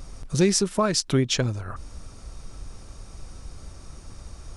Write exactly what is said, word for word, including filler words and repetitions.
They suffice to each other.